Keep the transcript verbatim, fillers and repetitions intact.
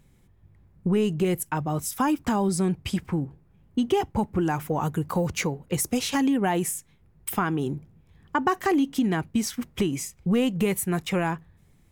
wey get about five thousand people. E get popular for agriculture, especially rice farming. Abakaliki na peaceful place wey get natural